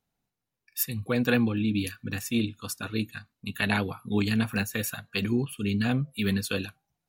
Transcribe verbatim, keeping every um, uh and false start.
Se encuentra en Bolivia, Brasil, Costa Rica, Nicaragua, Guyana Francesa, Perú, Surinam y Venezuela.